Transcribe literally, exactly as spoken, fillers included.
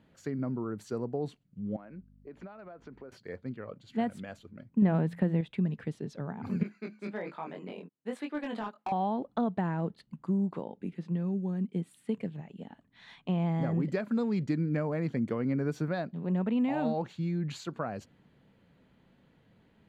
same number of syllables. One, it's not about simplicity. I think you're all just trying That's, to mess with me. No, it's because there's too many Chris's around. It's a very common name. This week we're going to talk all about Google because no one is sick of that yet. And no, we definitely didn't know anything going into this event. Nobody knew. All huge surprise.